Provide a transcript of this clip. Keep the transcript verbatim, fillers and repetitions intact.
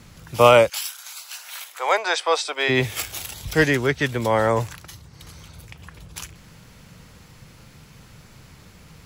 But the winds are supposed to be pretty wicked tomorrow.